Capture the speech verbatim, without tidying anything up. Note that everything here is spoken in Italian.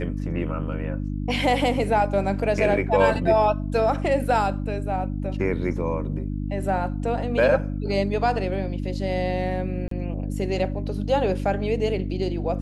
M T V, mamma mia. Esatto, quando ancora Che c'era il canale ricordi. otto. Esatto, esatto. Che ricordi. Esatto. E mi Beh, ricordo che mio padre proprio mi fece mm, sedere appunto sul divano per farmi vedere il video di What